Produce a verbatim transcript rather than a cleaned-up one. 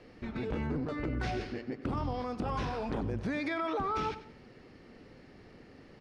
Come on and talk. I've been thinking a lot.